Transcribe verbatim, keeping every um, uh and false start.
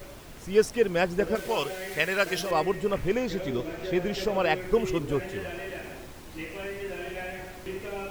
সিএসকের match দেখার পর ফ্যানেরা যেসব আবর্জনা ফেলে এসেছিল সে দৃশ্য আমার একদম সহ্য হচ্ছিল না।